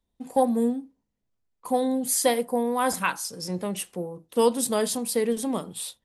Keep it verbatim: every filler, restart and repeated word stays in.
comum com, se- com as raças. Então, tipo, todos nós somos seres humanos.